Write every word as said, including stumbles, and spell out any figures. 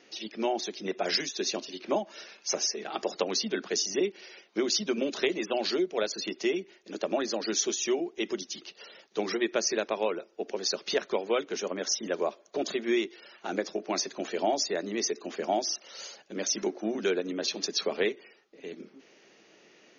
scientifiquement ce qui n'est pas juste scientifiquement, ça c'est important aussi de le préciser, mais aussi de montrer les enjeux pour la société, et notamment les enjeux sociaux et politiques. Donc je vais passer la parole au professeur Pierre Corvol, que je remercie d'avoir contribué à mettre au point cette conférence et à animer cette conférence. Merci beaucoup de l'animation de cette soirée. Et